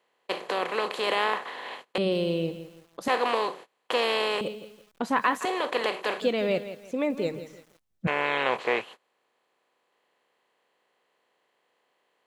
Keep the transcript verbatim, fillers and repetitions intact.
el lector lo quiera, eh, o sea, como que, o sea, hacen lo que el lector quiere ver, ¿sí me entiendes? Mm, ok.